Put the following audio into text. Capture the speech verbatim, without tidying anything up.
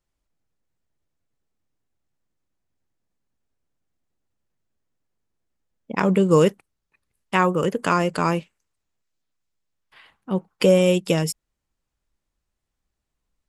Đâu đưa gửi, đâu gửi tôi coi coi. Ok, chờ